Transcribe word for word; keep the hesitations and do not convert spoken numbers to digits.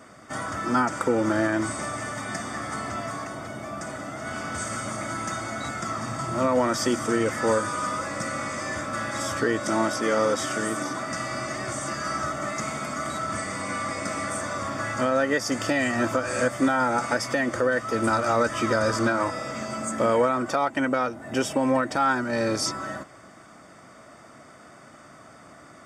Not cool, man. I don't want to see three or four streets. I want to see all the streets. Well, I guess you can. If, if not, I stand corrected and I'll, I'll let you guys know. But what I'm talking about just one more time is